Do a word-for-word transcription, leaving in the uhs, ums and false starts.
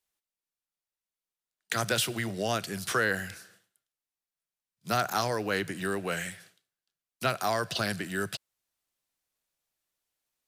God, that's what we want in prayer. Not our way, but your way. Not our plan, but your plan.